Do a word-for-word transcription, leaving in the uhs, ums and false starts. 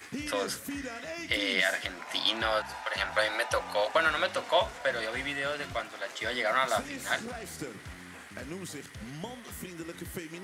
eh, argentinos. Por ejemplo, a mí me tocó, bueno, no me tocó, pero yo vi videos de cuando las Chivas llegaron a la final.